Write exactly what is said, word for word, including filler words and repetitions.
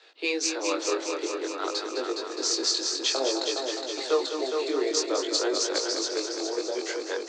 He is, however, of opinion that, living with his sisters and child, he felt more curious about his own sex as being more nurturing and